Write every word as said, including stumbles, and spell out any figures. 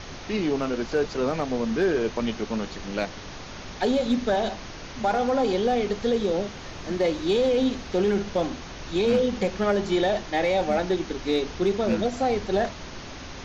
B யூனான ரிசர்ச்ல தான் நம்ம வந்து பண்ணிட்டு இருக்கோம்னு வச்சுக்கோங்களேன். ஐயா, இப்ப பரவலா எல்லா இடத்துலயும் அந்த ஏஐ தொழில்நுட்பம், ஏஐ டெக்னாலஜியில நிறைய வளர்ந்துகிட்டு இருக்கு. குறிப்பா விவசாயத்துல